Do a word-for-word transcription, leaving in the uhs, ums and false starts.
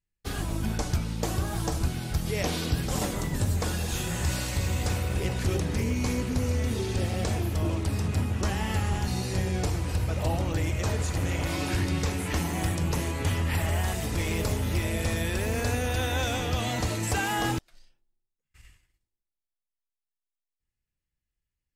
Yeah. It could be beautiful, brand new, but only if it's made hand with you. So